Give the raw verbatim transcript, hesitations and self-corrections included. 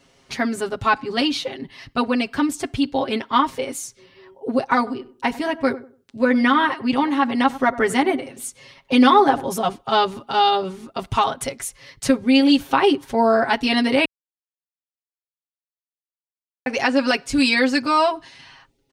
in terms of the population. But when it comes to people in office, are we, I feel like we're, we're not, we don't have enough representatives in all levels of, of, of, of politics to really fight for, at the end of the day. As of like two years ago,